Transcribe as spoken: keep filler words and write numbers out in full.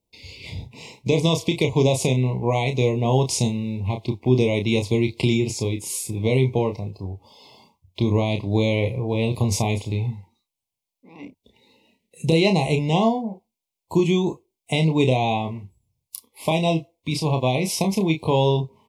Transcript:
there's no speaker who doesn't write their notes and have to put their ideas very clear. So it's very important to to write well, well concisely. Right. Diana, and now could you end with a final piece of advice, something we call